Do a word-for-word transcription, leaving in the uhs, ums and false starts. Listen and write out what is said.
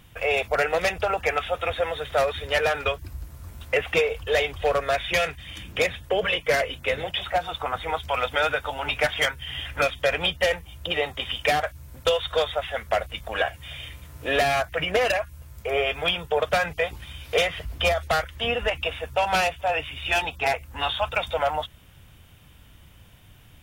Eh, por el momento lo que nosotros hemos estado señalando es que la información que es pública y que en muchos casos conocimos por los medios de comunicación nos permiten identificar dos cosas en particular. La primera, eh, muy importante, es que a partir de que se toma esta decisión y que nosotros tomamos